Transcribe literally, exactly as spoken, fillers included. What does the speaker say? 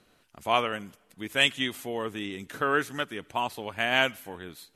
Father, and we thank you for the encouragement the apostle had for his